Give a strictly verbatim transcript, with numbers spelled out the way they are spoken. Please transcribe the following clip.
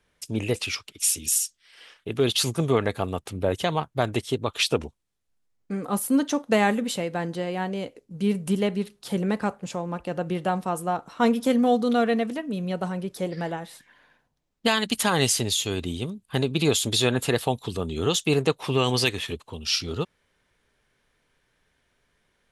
Milletçe çok eksiyiz. E, böyle çılgın bir örnek anlattım belki ama bendeki bakış da bu. Hmm, aslında çok değerli bir şey bence. Yani bir dile bir kelime katmış olmak ya da birden fazla hangi kelime olduğunu öğrenebilir miyim ya da hangi kelimeler? Yani bir tanesini söyleyeyim. Hani biliyorsun biz örneğin telefon kullanıyoruz. Birinde kulağımıza götürüp konuşuyoruz.